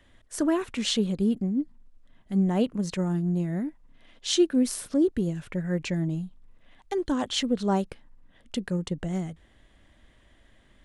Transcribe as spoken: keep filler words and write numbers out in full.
So after she had eaten, and night was drawing near, she grew sleepy after her journey, and thought she would like to go to bed.